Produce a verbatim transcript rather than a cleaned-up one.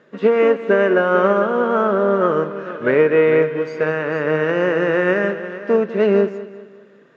मुझे सलाम मेरे हुसैन तुझे